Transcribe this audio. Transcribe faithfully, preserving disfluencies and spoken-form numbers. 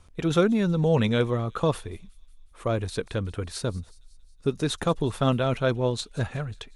It was only in the morning over our coffee, Friday, September twenty-seventh, that this couple found out I was a heretic.